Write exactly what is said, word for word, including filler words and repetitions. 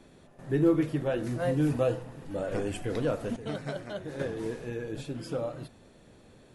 Beno beki bai, bai, bai, ba, espero jaten. Xenza...